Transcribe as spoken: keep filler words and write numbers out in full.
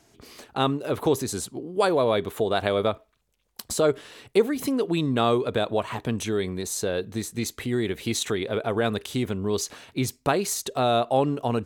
Um, of course, this is way, way, way before that, however. So everything that we know about what happened during this uh, this this period of history around the Kievan Rus is based uh, on on a